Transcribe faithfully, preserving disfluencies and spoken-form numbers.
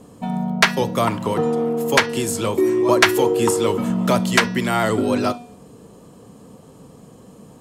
Fuck uncut, fuck is love. What the fuck is love? Cocky up in our wall like